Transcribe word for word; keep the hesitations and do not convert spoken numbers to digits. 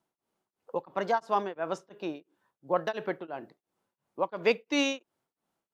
ఒక ప్రజాస్వామ్య వ్యవస్థకి గొడ్డలి పెట్టు లాంటిది. ఒక వ్యక్తి